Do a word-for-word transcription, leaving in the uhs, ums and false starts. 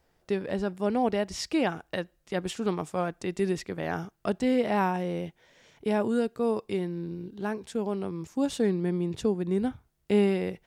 det, altså, hvornår det er, det sker, at jeg beslutter mig for, at det er det, det skal være. Og det er, øh, jeg er ude at gå en lang tur rundt om Furesøen med mine to veninder. Øh,